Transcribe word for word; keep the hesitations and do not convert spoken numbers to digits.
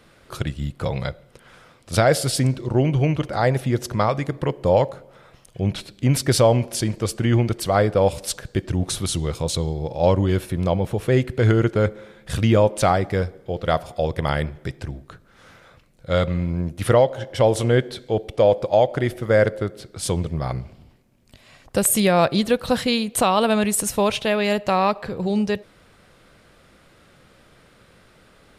Krieg eingegangen. Das heisst, es sind rund hunderteinundvierzig Meldungen pro Tag und insgesamt sind das dreihundertzweiundachtzig Betrugsversuche, also Anrufe im Namen von Fake-Behörden, Kleinanzeigen oder einfach allgemein Betrug. Ähm, die Frage ist also nicht, ob Daten angegriffen werden, sondern wann. Das sind ja eindrückliche Zahlen, wenn wir uns das vorstellen, jeden Tag hundert